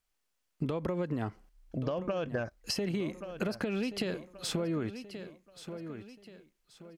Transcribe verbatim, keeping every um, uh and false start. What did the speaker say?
Доброго дня. Доброго дня. Сергей, расскажите свою...